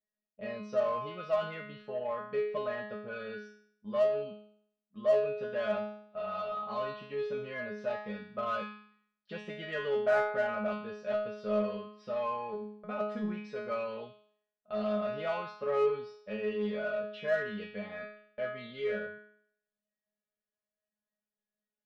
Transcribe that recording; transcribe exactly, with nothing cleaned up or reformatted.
And so he was on here before, big philanthropist, love him, love him to death. Uh, I'll introduce him here in a second, but just to give you a little background about this episode. So about two weeks ago, uh, he always throws a uh, charity event every year.